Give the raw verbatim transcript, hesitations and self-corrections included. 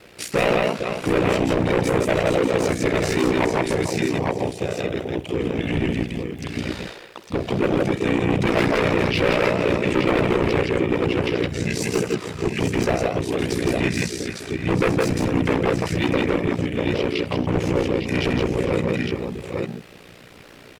Stella, quella fondamentalmente stava la sensazione di rapportare contro l'individuo. Donc on a fait une démarche et je vais rechercher de la recherche autour de ça parce que c'est le même le même fini dans les recherches anglophone, les recherches francophones.